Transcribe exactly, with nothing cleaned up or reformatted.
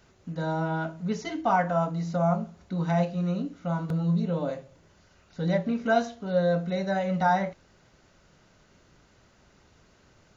the whistle part of the song "Tu Hai Ki Nahi" from the movie Roy. So let me first uh, play the entire